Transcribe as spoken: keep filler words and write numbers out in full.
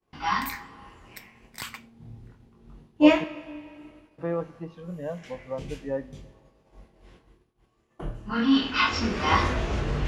Ya. Buraya vakit geçirdim ya. Bak ben de bir ay.